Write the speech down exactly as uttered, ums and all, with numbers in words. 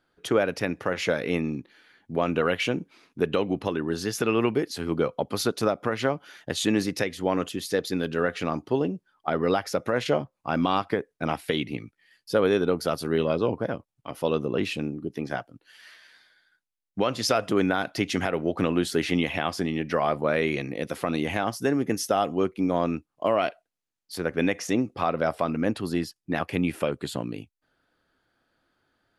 two out of ten pressure in one direction, the dog will probably resist it a little bit. So he'll go opposite to that pressure. As soon as he takes one or two steps in the direction I'm pulling, I relax the pressure, I mark it, and I feed him. So there the dog starts to realize, oh, okay, I follow the leash and good things happen. Once you start doing that, teach him how to walk on a loose leash in your house and in your driveway and at the front of your house, then we can start working on, all right, so like the next thing, part of our fundamentals is, now can you focus on me?